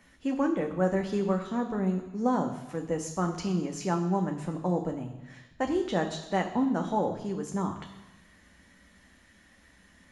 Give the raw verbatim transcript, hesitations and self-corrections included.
He wondered whether he were harboring love for this spontaneous young woman from Albany, but he judged that on the whole he was not.